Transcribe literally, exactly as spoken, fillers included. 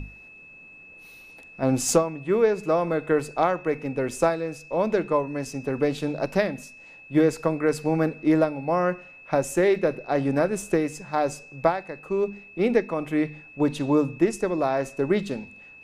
And some U S lawmakers are breaking their silence on their government's intervention attempts. U S Congresswoman Ilhan Omar has said that the United States has backed a coup in the country which will destabilize the region.